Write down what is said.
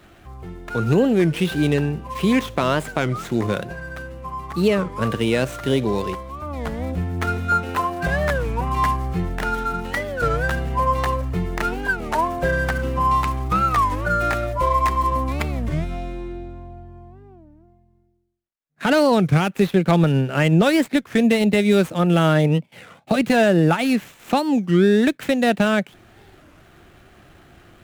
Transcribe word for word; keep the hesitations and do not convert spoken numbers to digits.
Und nun wünsche ich Ihnen viel Spaß beim Zuhören. Ihr Andreas Gregori. Hallo und herzlich willkommen. Ein neues Glückfinder-Interview ist online. Heute live vom Glückfindertag.